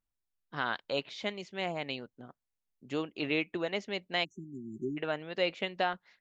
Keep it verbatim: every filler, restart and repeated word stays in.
हाँ, एक्शन इसमें है नहीं उतना। जो रेड टू है ना, इसमें इतना एक्शन नहीं है। रेड वन में तो एक्शन था,